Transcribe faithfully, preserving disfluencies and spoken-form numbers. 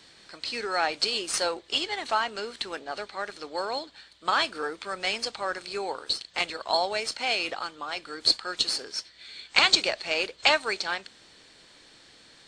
computer I D, so even if I move to another part of the world, my group remains a part of yours, and you're always paid on my group's purchases. And you get paid every time